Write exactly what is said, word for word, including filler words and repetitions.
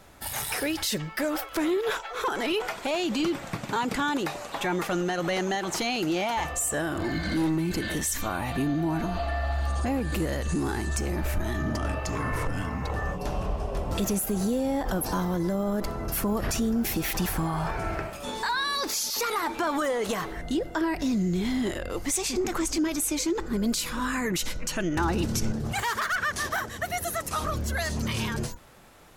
Greet your girlfriend, honey. Hey, dude, I'm Connie, drummer from the metal band Metal Chain, yeah. So, you made it this far, have you, mortal? Very good, my dear friend. My dear friend. It is the year of our Lord, fourteen fifty-four. Oh, shut up, will ya? You are in no position to question my decision. I'm in charge tonight. This is a total trip, man.